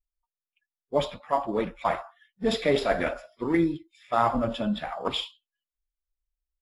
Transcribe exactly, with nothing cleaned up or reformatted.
What's the proper way to pipe? In this case, I've got three five hundred ton towers.